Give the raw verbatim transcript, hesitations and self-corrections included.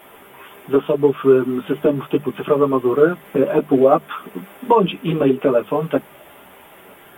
zasobów systemów typu Cyfrowe Mazury, ePUAP bądź e-mail, telefon, tak